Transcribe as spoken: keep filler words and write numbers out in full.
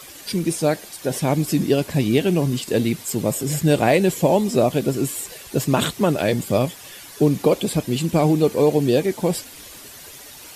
schon gesagt, das haben sie in ihrer Karriere noch nicht erlebt, sowas. Das ist eine reine Formsache, das ist, das macht man einfach. Und Gott, das hat mich ein paar hundert Euro mehr gekostet.